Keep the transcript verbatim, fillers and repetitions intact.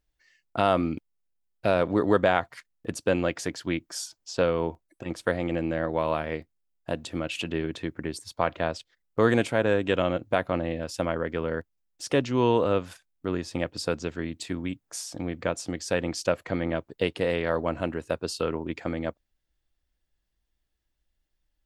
Um, uh, we're we're back. It's been like six weeks, so thanks for hanging in there while I had too much to do to produce this podcast. But we're gonna try to get on it back on a, a semi-regular schedule of releasing episodes every two weeks, and we've got some exciting stuff coming up. A K A our one hundredth episode will be coming up